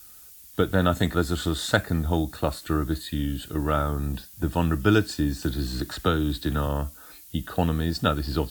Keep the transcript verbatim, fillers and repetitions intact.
But then I think there's a sort of second whole cluster of issues around the vulnerabilities that is exposed in our economies. Now, this is